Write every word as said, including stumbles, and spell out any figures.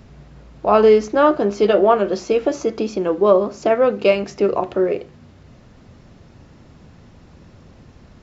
While it is now considered one of the safest cities in the world, several gangs still operate.